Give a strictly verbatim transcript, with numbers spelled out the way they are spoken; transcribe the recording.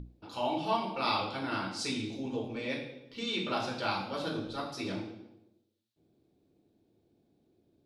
ของห้องเปล่าขนาด สี่คูณหก เมตรที่ปราศจากวัสดุซับเสียง